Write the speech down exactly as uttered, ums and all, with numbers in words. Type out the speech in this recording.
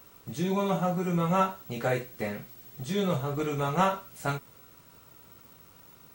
じゅうごの歯車がにかい転、じゅうの歯車がさん